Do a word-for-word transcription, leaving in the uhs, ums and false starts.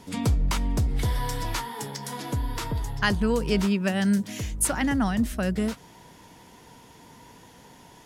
Hallo ihr Lieben, zu einer neuen Folge